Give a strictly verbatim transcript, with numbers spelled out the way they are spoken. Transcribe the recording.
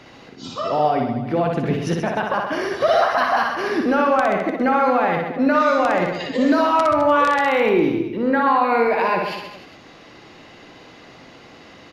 Oh, you got to be. No way! No way! No way! No way! No, actually.